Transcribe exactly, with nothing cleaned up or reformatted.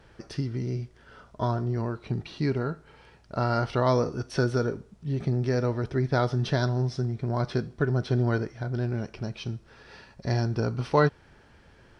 T V on your computer. Uh, after all, it, it says that it, you can get over three thousand channels and you can watch it pretty much anywhere that you have an internet connection. And uh, before I